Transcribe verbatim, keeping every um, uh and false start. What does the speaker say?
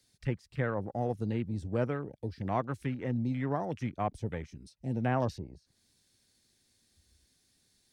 takes care of all of the Navy's weather, oceanography, and meteorology observations and analyses.